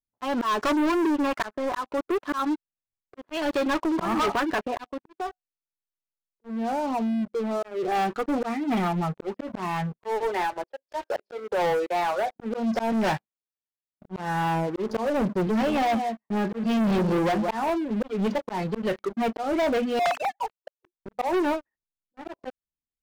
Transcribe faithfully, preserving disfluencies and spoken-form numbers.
Ê bà có muốn đi ngay cà phê Alcotut không? Tôi thấy ở trên đó cũng có một quán cà phê Alcotut á. Tôi nhớ không, tôi hơi à, có cái quán nào mà của cái bà cô nào mà thích chắc ở trên đồi đào đó, tôi quên tên rồi. Mà buổi tối rồi thì tôi thấy uh, tôi nghe nhiều người quảng cáo, ví dụ như các đoàn du lịch cũng hay tới đó để nghe. Tối nữa.